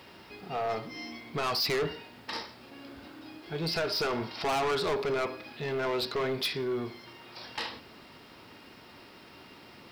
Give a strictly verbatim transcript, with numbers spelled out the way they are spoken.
uh, mouse here. I just had some flowers open up and I was going to